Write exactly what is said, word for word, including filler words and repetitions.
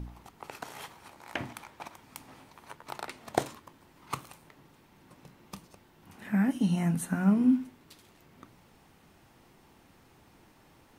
Hi, handsome.